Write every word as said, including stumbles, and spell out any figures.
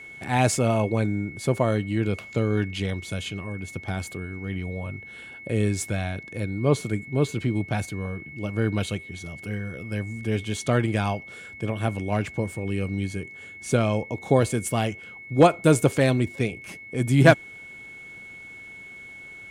as uh, when so far you're the third jam session artist to pass through Radio One, is that, and most of the most of the people who pass through are very much like yourself. They're they're they're just starting out. They don't have a large portfolio of music, so of course it's like, what does the family think? Do you have